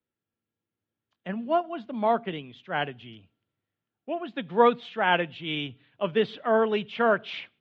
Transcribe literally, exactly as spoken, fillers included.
And what was the marketing strategy? What was the growth strategy of this early church?